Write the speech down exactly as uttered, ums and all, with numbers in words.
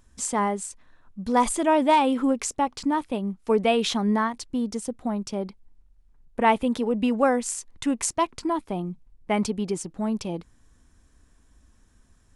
says, "Blessed are they who expect nothing, for they shall not be disappointed." But I think it would be worse to expect nothing than to be disappointed.